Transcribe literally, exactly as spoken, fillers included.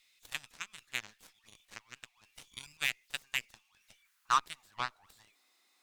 还有他们可以来处理台湾的问题，因为这是内政问题，然后禁止外国资源。